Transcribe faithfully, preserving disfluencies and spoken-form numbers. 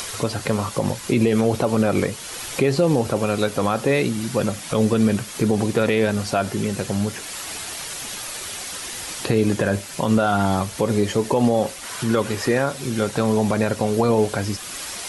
cosas que más como. Y le me gusta ponerle queso, me gusta ponerle tomate y bueno, algún condimento, tipo un poquito de orégano, sal, pimienta, como mucho. Sí, literal. Onda, porque yo como lo que sea y lo tengo que acompañar con huevo casi